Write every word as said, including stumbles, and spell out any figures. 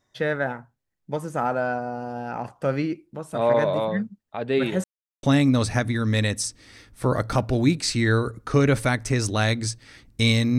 شارع، باصص على على الطريق، بص على الحاجات اه دي، اه فاهم؟ عادية. بتحس Playing those heavier minutes for a couple weeks here could affect his legs in